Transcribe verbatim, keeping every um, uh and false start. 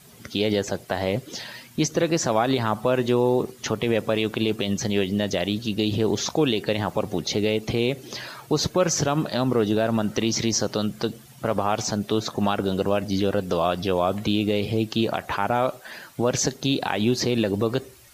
किया जा सकता है। इस तरह के सवाल यहाँ पर जो छोटे व्यापारियों के लिए पेंशन योजना जारी की गई है उसको लेकर यहाँ पर पूछे गए थे। उस पर श्रम एवं रोजगार मंत्री श्री स्वतंत्र प्रभार संतोष कुमार गंगवार जी द्वारा जवाब दिए गए हैं कि अठारह वर्ष की आयु से लगभग